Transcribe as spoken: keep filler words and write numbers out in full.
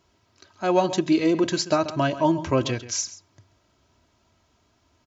I want to be able to start my own projects.